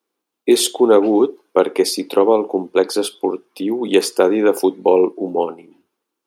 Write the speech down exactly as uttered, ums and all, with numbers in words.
És conegut perquè s'hi troba el complex esportiu i estadi de futbol homònim.